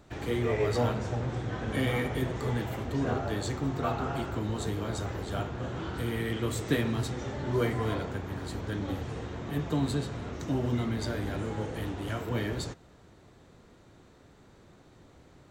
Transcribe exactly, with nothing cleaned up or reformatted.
qué iba a pasar eh, con el futuro de ese contrato y cómo se iba a desarrollar eh, los temas luego de la terminación del mismo. Entonces hubo una mesa de diálogo el día jueves.